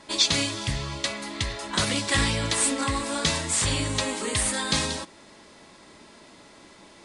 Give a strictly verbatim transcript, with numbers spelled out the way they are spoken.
Мечты обретают снова силу высот.